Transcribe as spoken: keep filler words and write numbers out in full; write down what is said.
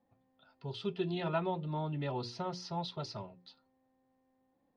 Pour soutenir l'amendement numéro cinq cent soixante.